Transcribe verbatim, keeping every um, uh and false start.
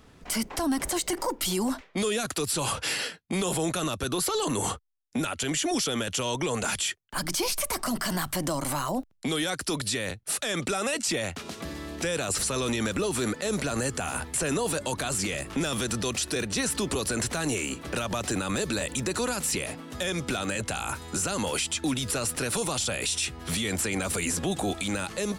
Ty, Tomek, coś ty kupił? No jak to co? Nową kanapę do salonu. Na czymś muszę mecze oglądać. A gdzieś ty taką kanapę dorwał? No jak to gdzie? W M-Planecie! Teraz w salonie meblowym M-Planeta cenowe okazje, nawet do czterdzieści procent taniej. Rabaty na meble i dekoracje. M-Planeta. Zamość, ulica Strefowa sześć. Więcej na Facebooku i na m